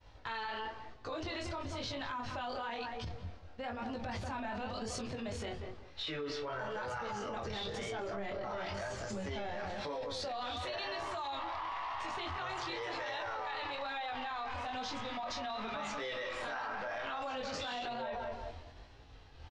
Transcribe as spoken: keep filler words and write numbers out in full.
And going through this competition, I felt like that I'm having the best time ever, but there's something missing. She was one of and the that's been not being able to celebrate this with her. So I'm singing this song to say thank you to her for getting me where I am now, because I know she's been watching over me.